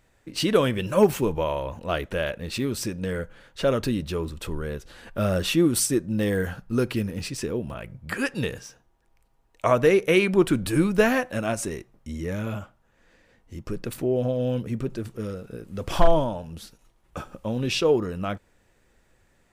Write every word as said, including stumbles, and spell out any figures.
She don't even know football like that. And she was sitting there. Shout out to you, Joseph Torres. Uh, she was sitting there looking, and she said, oh, my goodness. Are they able to do that? And I said, yeah. He put the forearm, he put the uh, the palms on his shoulder and knocked.